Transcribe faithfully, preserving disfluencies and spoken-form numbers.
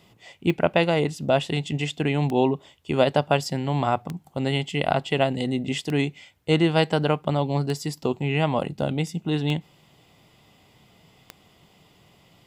E para pegar eles, basta a gente destruir um bolo que vai estar tá aparecendo no mapa. Quando a gente atirar nele e destruir, ele vai estar tá dropando alguns desses tokens de Amora. Então é bem simplesinho.